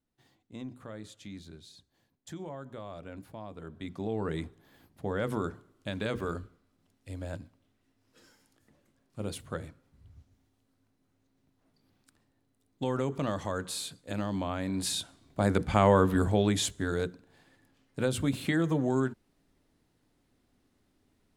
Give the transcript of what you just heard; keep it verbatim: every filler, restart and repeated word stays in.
in Christ Jesus. To our God and Father be glory forever and ever. Amen. Let us pray. Lord, open our hearts and our minds by the power of your Holy Spirit, that as we hear the word